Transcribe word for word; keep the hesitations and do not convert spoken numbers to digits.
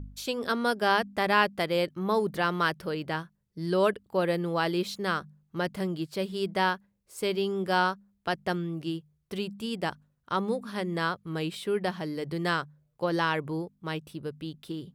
ꯂꯤꯁꯤꯡ ꯑꯃꯒ ꯇꯔꯥꯇꯔꯦꯠ ꯃꯧꯗ꯭ꯔꯥꯃꯥꯊꯣꯢꯗ ꯂꯣꯔꯗ ꯀꯣꯔꯟꯋꯥꯂꯤꯁꯅ ꯃꯊꯪꯒꯤ ꯆꯍꯤꯗ ꯁꯦꯔꯤꯡꯒꯥꯄꯇꯝꯒꯤ ꯇ꯭ꯔꯤꯇꯤꯗ ꯑꯃꯨꯛ ꯍꯟꯅ ꯃꯩꯁꯨꯔꯗ ꯍꯜꯂꯗꯨꯅ ꯀꯣꯂꯥꯔꯕꯨ ꯃꯥꯏꯊꯤꯕ ꯄꯤꯈꯤ꯫